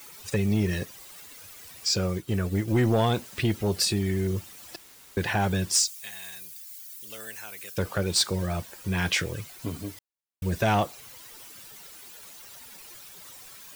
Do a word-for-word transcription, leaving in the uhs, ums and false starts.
if they need it. So, you know, we, we want people to good habits and learn how to get their credit score up naturally mm-hmm. without